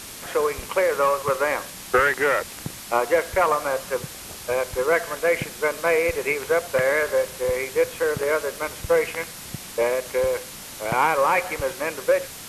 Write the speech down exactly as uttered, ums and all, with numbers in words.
so we can clear those with them. Very good. Uh, just tell them that the, that the recommendation's been made, that he was up there, that uh, he did serve the other administration, that uh, I like him as an individual.